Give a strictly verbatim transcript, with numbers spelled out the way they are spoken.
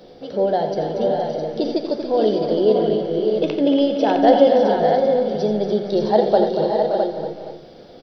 थोड़ा जल्दी, किसी को थोड़ी देर में, इसलिए ज़्यादा जरूरी है जिंदगी के हर पल के हर पल